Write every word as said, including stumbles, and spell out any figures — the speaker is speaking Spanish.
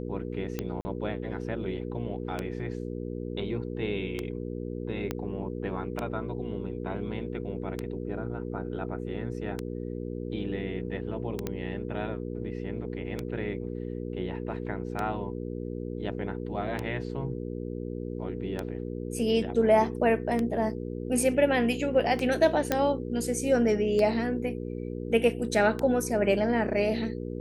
porque si no, no pueden hacerlo. Y es como a veces ellos te, te, como te van tratando como mentalmente, como para que tú pierdas la, la paciencia y le des la oportunidad de entrar diciendo que entre, que ya estás cansado, y apenas tú hagas eso, olvídate. Sí, ya tú le das cuerpo a entrar. Y siempre me han dicho, a ti no te ha pasado, no sé si donde vivías antes, de que escuchabas como se abrían las rejas